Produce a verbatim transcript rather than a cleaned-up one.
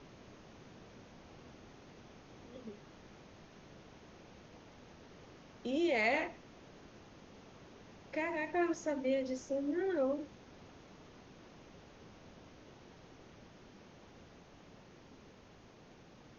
E é. Caraca, eu não sabia disso, não.